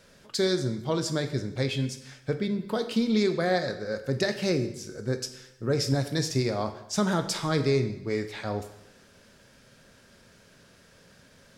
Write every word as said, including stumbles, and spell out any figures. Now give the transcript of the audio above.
Doctors and policymakers and patients have been quite keenly aware that for decades that race and ethnicity are somehow tied in with health.